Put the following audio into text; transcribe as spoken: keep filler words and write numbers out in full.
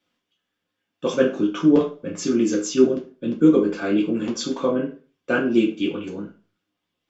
Doch wenn Kultur, wenn Zivilisation, wenn Bürgerbeteiligung hinzukommen, dann lebt die Union.